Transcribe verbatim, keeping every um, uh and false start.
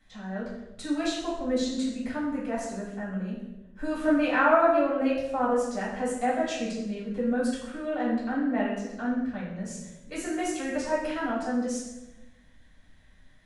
child, to wish for permission to become the guest of a family, who from the hour of your late father's death has ever treated me with the most cruel and unmerited unkindness, is a mystery that I cannot understand.